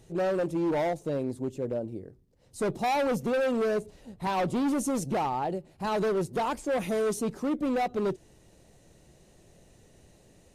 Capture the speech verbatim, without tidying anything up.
known unto you all things which are done here. So Paul was dealing with how Jesus is God, how there was doctrinal heresy creeping up in the